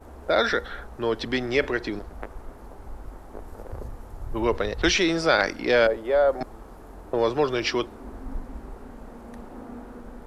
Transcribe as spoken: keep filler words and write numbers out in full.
даже, но тебе не противно. Другое понятие. Короче, я не знаю, я, я ну, возможно, чего-то